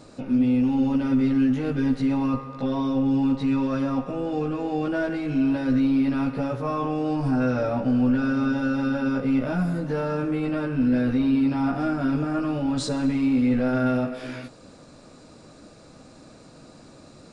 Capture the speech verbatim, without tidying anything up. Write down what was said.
يؤمنون بالجبت والطاغوت ويقولون للذين كفروا هؤلاء أهدى من الذين آمنوا سبيلا